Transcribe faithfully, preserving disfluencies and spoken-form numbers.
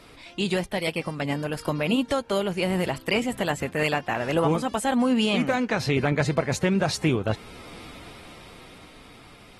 Y yo estaré aquí acompanyant-los con Benito todos los días desde las tres hasta las siete de la tarde. Lo vamos a pasar muy bien. I tant que sí, i tant que sí, perquè estem d'estiu.